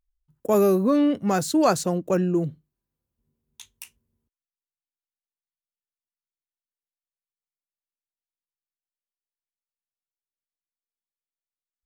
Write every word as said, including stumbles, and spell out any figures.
ƙwararrun masu wasan ƙwallo